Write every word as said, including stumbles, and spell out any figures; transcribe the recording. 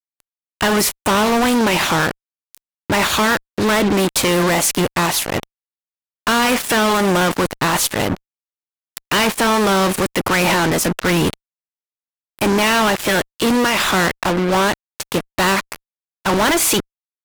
I was following my heart. My heart led me to rescue Astrid. I fell in love with Astrid. I fell in love with the Greyhound as a breed. And now I feel in my heart I want to give back. I want to see